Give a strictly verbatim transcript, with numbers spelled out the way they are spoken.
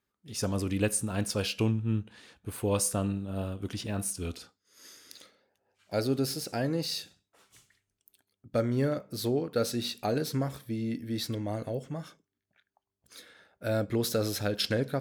ich sag mal so, die letzten ein, zwei Stunden, bevor es dann äh, wirklich ernst wird? Also das ist eigentlich bei mir so, dass ich alles mache, wie, wie ich es normal auch mache. Äh, bloß, dass es halt schnell